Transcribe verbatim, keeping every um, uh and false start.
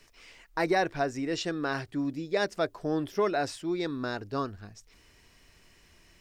اگر پذیرش محدودیت و کنترل از سوی مردان هست.